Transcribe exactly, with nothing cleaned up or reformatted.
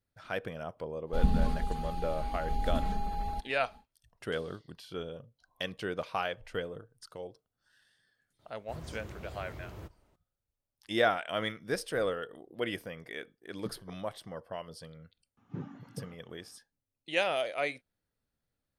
hyping it up a little bit. The Necromunda Hired Gun. Yeah. Trailer, which uh, Enter the Hive trailer. It's called. I want to enter the Hive now. Yeah, I mean, this trailer. What do you think? It it looks much more promising to me, at least. Yeah, I